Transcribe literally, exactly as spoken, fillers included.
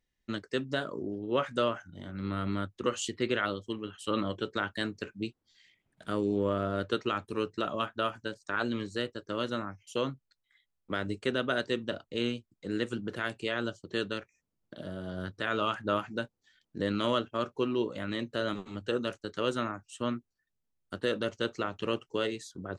انك تبدأ وواحدة واحدة، يعني ما ما تروحش تجري على طول بالحصان او تطلع كانتر بيه، او آه، تطلع تروت. لا، واحدة واحدة تتعلم ازاي تتوازن على الحصان. بعد كده بقى تبدأ ايه الليفل بتاعك يعلى، فتقدر آه تعلى واحدة واحدة. لأن هو الحوار كله، يعني انت لما تقدر تتوازن على الحصان هتقدر تطلع ترات كويس، وبعد